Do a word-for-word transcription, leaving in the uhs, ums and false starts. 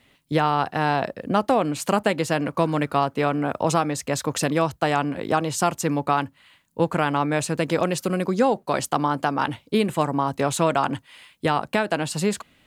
Ja Naton strategisen kommunikaation osaamiskeskuksen johtajan Janis Sartsin mukaan Ukraina on myös jotenkin onnistunut niin kuin joukkoistamaan tämän informaatiosodan. Ja käytännössä siis